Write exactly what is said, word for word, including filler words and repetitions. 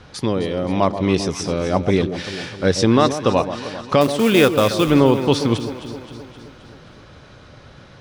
март месяц, апрель семнадцатого. К концу лета, особенно вот после